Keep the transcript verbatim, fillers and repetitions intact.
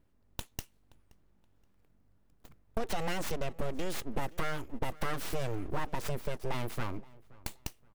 Put a Nancy they produce better, better film where person fit learn from.